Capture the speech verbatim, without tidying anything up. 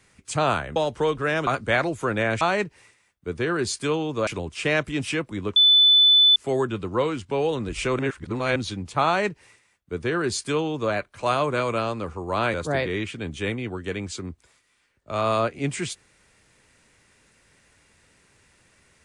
time. Ball program, battle for a national, but there is still the national championship. We look forward to the Rose Bowl and the show to the Lions and Tide, but there is still that cloud out on the horizon. Investigation. Right. And Jamie, we're getting some uh, interest.